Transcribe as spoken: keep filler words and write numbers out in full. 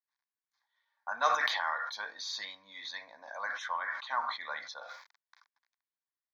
Another character is seen using an electronic calculator.